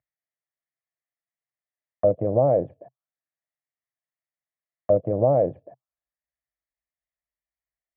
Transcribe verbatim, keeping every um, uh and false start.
Authorized. Authorized.